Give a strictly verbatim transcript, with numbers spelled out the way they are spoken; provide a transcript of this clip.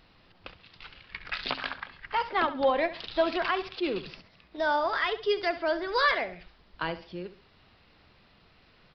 That's not water. Those are ice cubes. No, ice cubes are frozen water. Ice cube?